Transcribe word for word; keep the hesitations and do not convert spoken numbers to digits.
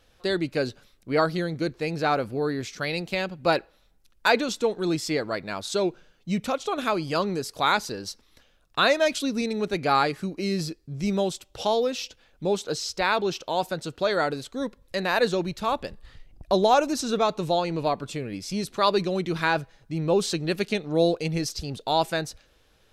there because we are hearing good things out of Warriors training camp, but I just don't really see it right now. So you touched on how young this class is. I am actually leaning with a guy who is the most polished, most established offensive player out of this group, and that is Obi Toppin. A lot of this is about the volume of opportunities. He is probably going to have the most significant role in his team's offense.